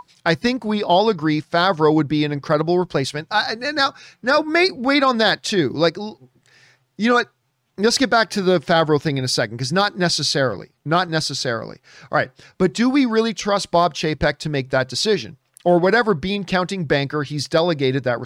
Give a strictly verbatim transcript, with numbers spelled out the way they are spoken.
I think we all agree Favreau would be an incredible replacement. Uh, now, now, mate, wait on that too. Like, you know what? Let's get back to the Favreau thing in a second, because not necessarily, not necessarily. All right, but do we really trust Bob Chapek to make that decision? Or whatever bean-counting banker he's delegated that